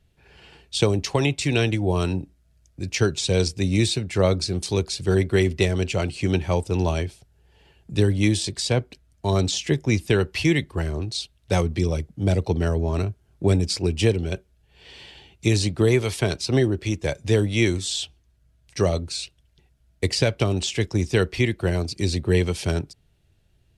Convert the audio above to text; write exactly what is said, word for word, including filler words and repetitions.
So in twenty-two ninety-one, the church says the use of drugs inflicts very grave damage on human health and life. Their use, except on strictly therapeutic grounds, that would be like medical marijuana, when it's legitimate, is a grave offense. Let me repeat that. Their use, drugs, except on strictly therapeutic grounds, is a grave offense.